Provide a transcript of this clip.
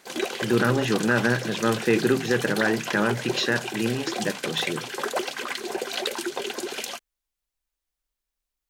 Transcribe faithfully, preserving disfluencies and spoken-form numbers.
Durant la jornada es van fer grups de treball que van fixar línies d'actuació.